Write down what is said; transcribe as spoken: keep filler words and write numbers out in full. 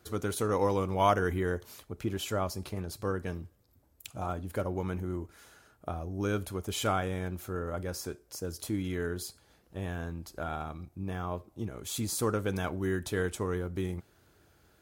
but there's sort of oil and water here with Peter Strauss and Candice Bergen. Uh, you've got a woman who uh, lived with the Cheyenne for, I guess it says two years. And um, now, you know, she's sort of in that weird territory of being